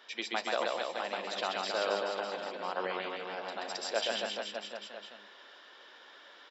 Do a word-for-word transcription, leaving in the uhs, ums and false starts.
Introduce myself. My name is John So. I'm going to be moderating tonight's discussion.